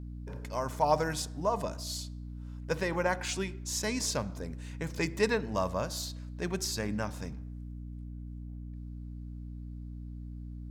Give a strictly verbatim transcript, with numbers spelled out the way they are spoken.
our fathers love us, that they would actually say something. If they didn't love us, they would say nothing.